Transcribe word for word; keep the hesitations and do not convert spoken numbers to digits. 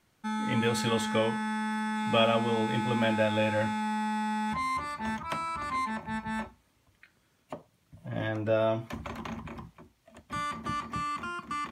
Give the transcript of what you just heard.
in the oscilloscope, but I will implement that later. And uh,